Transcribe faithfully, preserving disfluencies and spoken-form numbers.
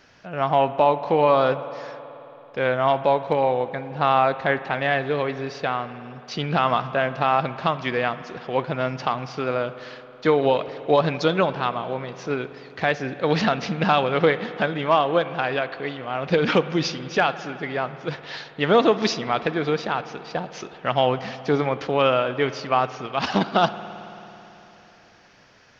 然后包括对，然后包括我跟他开始谈恋爱之后，一直想亲他嘛，但是他很抗拒的样子。我可能尝试了，就我我很尊重他嘛，我每次开始我想亲他，我都会很礼貌地问他一下可以吗？然后他就说不行，下次这个样子，也没有说不行嘛，他就说下次下次，然后就这么拖了六七八次吧。